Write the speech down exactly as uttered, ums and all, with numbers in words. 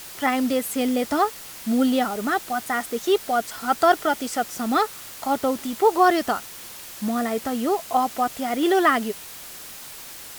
Prime day सेलले त मूल्यहरूमा पचासदेखि पचहत्तर प्रतिशतसम्म कटौती पो गर्यो त। मलाई त यो अपत्यारिलो लाग्यो।